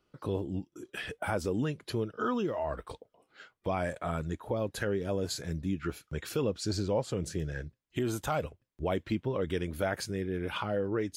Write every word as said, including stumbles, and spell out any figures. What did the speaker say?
article has a link to an earlier article by uh, Nicole Terry Ellis and Deidre McPhillips. This is also in C N N. Here's the title. White people are getting vaccinated at higher rates